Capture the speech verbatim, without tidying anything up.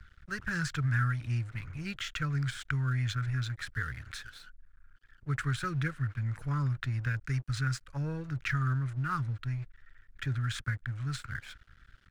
They passed a merry evening, each telling stories of his experiences, which were so different in quality that they possessed all the charm of novelty to the respective listeners.